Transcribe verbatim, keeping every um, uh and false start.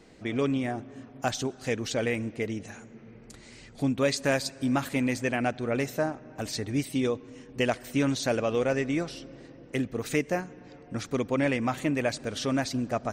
Babilonia, a su Jerusalén querida. Junto a estas imágenes de la naturaleza, al servicio de la acción salvadora de Dios, el profeta nos propone la imagen de las personas incapacitadas